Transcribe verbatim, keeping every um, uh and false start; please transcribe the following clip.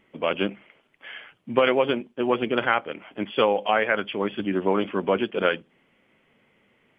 the budget. But it wasn't it wasn't going to happen. And so I had a choice of either voting for a budget that I